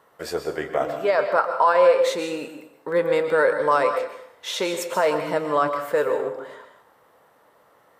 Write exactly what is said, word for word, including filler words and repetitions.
This is the big bad. Yeah, but I actually remember it like she's playing him like a fiddle.